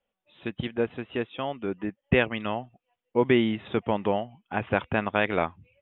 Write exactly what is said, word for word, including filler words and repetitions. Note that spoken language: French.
Ce type d'association de déterminants obéit cependant à certaines règles.